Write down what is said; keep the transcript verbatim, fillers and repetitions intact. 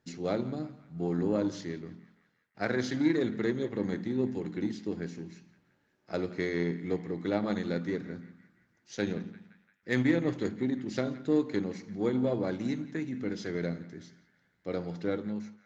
Su alma voló al cielo, a recibir el premio prometido por Cristo Jesús, a los que lo proclaman en la tierra. Señor, envíanos tu Espíritu Santo que nos vuelva valientes y perseverantes para mostrarnos